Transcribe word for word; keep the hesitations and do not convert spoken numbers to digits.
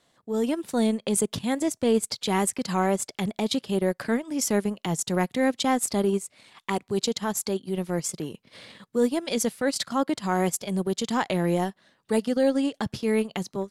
William Flynn is a Kansas-based jazz guitarist and educator currently serving as Director of Jazz Studies at Wichita State University. William is a first-call guitarist in the Wichita area, regularly appearing as both